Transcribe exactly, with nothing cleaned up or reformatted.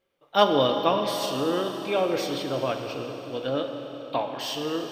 按我当时第二个实习的话，就是我的导师